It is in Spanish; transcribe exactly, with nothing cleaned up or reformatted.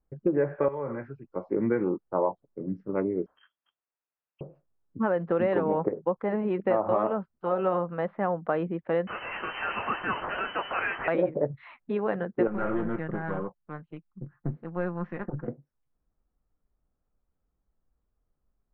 Es que ya he estado en esa situación del trabajo, de un salario de... Y Aventurero como vos. que, Vos querés irte todos ajá, los, todos los meses a un país diferente, país. Y bueno, y te puede andar bien funcionar, estresado. Francisco. Te puede funcionar.